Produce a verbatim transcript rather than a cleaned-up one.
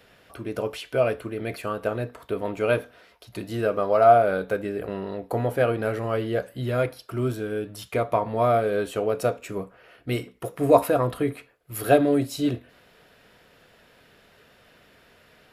Tous les dropshippers et tous les mecs sur internet pour te vendre du rêve qui te disent ah ben voilà euh, t'as des, on, comment faire une agent I A, I A qui close euh, dix K par mois euh, sur WhatsApp, tu vois. Mais pour pouvoir faire un truc vraiment utile